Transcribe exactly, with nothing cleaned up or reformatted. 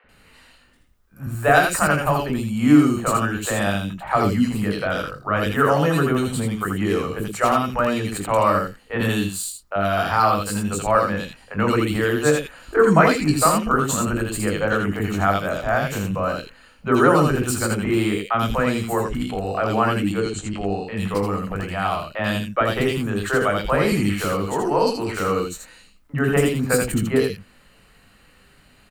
that's kind of helping you to understand how you can get better, right? If you're only ever doing something for you, if it's John playing his guitar in his uh, house, in his apartment, and nobody hears it, there might be some personal impetus to get better because you have that passion, but the real impetus is going to be, I'm playing for people, I want to be good because people enjoy what I'm putting out. And by taking this trip, by playing these shows, or local shows, you're taking steps to get